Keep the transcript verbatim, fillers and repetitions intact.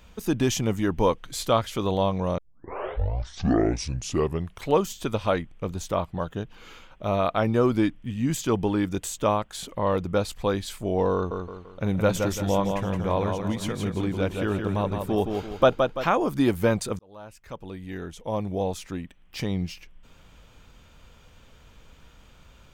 fourth edition of your book, Stocks for the Long Run, two thousand seven, close to the height of the stock market. Uh, I know that you still believe that stocks are the best place for an investor's long-term dollars. We certainly believe that here at the Motley Fool. But, but how have the events of the last couple of years on Wall Street changed